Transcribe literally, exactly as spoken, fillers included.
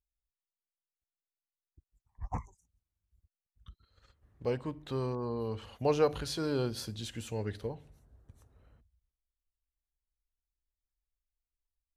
Bah écoute, euh, moi j'ai apprécié cette discussion avec toi.